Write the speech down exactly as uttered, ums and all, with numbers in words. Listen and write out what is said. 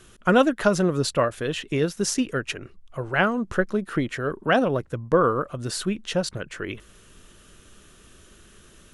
Another cousin of the starfish is the sea urchin, a round, prickly creature rather like the burr of the sweet chestnut tree.